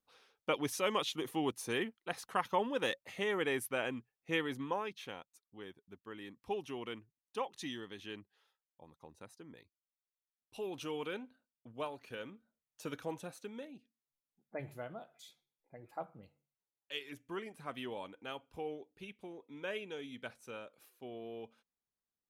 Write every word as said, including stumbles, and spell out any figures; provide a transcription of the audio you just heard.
But with so much to look forward to, let's crack on with it. Here it is then. Here is my chat with the brilliant Paul Jordan, Doctor Eurovision, on The Contest and Me. Paul Jordan, welcome to The Contest and Me. Thank you very much. Thank you for having me. It is brilliant to have you on. Now, Paul, people may know you better for